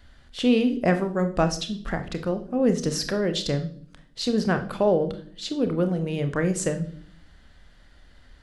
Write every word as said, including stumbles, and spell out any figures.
She, ever robust and practical, always discouraged him. She was not cold. She would willingly embrace him.